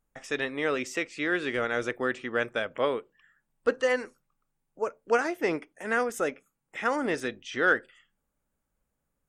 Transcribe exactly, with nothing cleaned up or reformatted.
accident nearly six years ago, and I was like, where'd he rent that boat? But then, what what I think, and I was like, Helen is a jerk.